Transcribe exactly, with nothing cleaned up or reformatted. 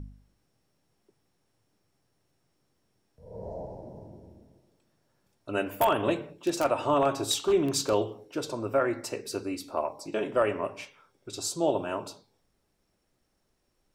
And then finally, just add a highlight of Screaming Skull just on the very tips of these parts. You don't need very much, just a small amount.